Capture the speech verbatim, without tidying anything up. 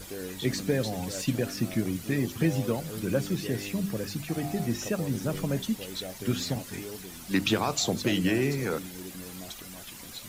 Expert en cybersécurité et président de l'Association pour la sécurité des services informatiques de santé. Les pirates sont payés